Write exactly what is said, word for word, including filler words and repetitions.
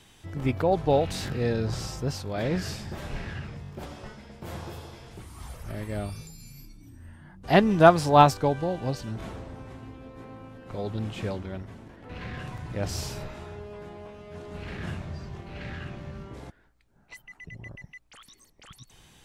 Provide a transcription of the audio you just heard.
The gold bolt is this ways. There you go. And that was the last gold bolt, wasn't it? Golden children. Yes.